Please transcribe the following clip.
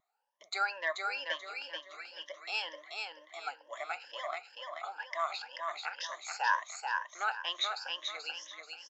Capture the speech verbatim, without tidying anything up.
During their during breathing, their breathing, breathe, breathe in, in, and like, what am I feeling? What am I feeling? Oh my gosh, oh my gosh, I'm actually sad, sad, not anxious, anxious, release, release.